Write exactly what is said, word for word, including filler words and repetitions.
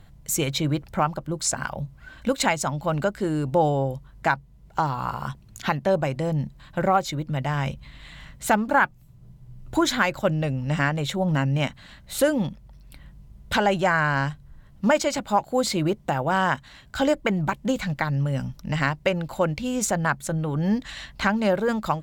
เสียชีวิตพร้อมกับลูกสาวลูกชายสองคนก็คือโบกับฮันเตอร์ไบเดนรอดชีวิตมาได้สำหรับผู้ชายคนหนึ่งนะคะในช่วงนั้นเนี่ยซึ่งภรรยาไม่ใช่เฉพาะคู่ชีวิตแต่ว่าเขาเรียกเป็นบัดดี้ทางการเมืองนะคะเป็นคนที่สนับสนุนทั้งในเรื่องของ